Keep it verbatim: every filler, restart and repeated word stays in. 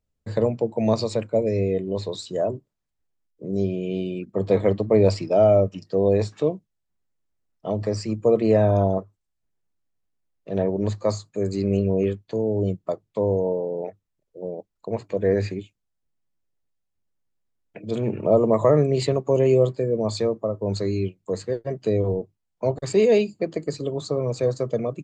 Dejar un poco más acerca de lo social y proteger tu privacidad y todo esto, aunque sí podría en algunos casos pues disminuir tu impacto o, ¿cómo se podría decir? Pues, a lo mejor al inicio no podría ayudarte demasiado para conseguir pues gente o aunque sí hay gente que sí le gusta demasiado esta temática.